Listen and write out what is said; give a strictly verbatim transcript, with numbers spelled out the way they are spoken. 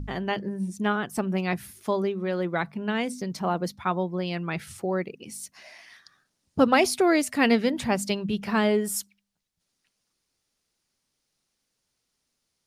And that is not something I fully really recognized until I was probably in my forties. But my story is kind of interesting because